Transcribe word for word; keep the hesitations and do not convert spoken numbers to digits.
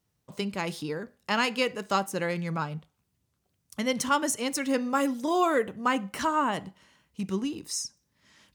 think I hear, and I get the thoughts that are in your mind. And then Thomas answered him, my Lord, my God. He believes.